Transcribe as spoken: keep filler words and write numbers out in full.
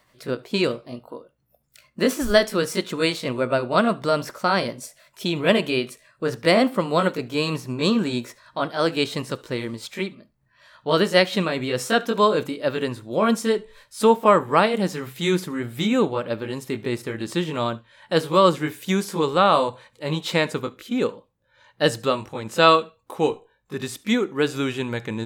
to appeal, end quote. This has led to a situation whereby one of Blum's clients, Team Renegades, was banned from one of the game's main leagues on allegations of player mistreatment. While this action might be acceptable if the evidence warrants it, so far Riot has refused to reveal what evidence they based their decision on, as well as refused to allow any chance of appeal. As Blum points out, quote, the dispute resolution mechanism